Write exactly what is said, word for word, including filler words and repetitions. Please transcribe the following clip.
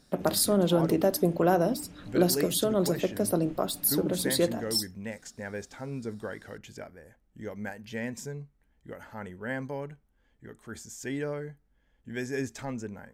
Per a persones o entitats vinculades, les que ho són els efectes de l'impost sobre societats. Now, there's tons of great coaches out there. You got Matt Jansen, you got Hani Rambod, you got Chris Aceto, there's, there's tons of names.